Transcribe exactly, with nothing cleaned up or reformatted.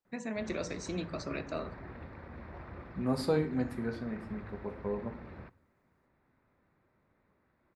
Es ser mentiroso y cínico sobre todo. No soy mentiroso ni cínico, por favor.